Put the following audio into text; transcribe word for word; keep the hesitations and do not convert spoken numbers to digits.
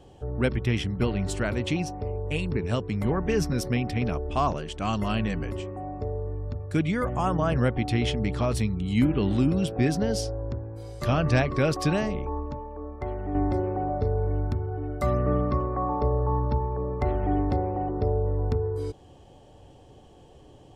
Reputation building strategies aimed at helping your business maintain a polished online image. Could your online reputation be causing you to lose business? Contact us today.